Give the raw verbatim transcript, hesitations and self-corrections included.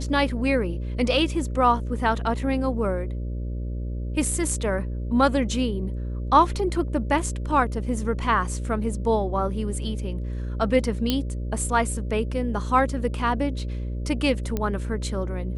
night weary and ate his broth without uttering a word. His sister, Mother Jean, often took the best part of his repast from his bowl while he was eating, a bit of meat, a slice of bacon, the heart of the cabbage, to give to one of her children.